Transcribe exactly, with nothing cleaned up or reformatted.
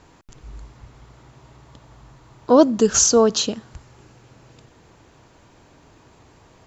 отдых сочи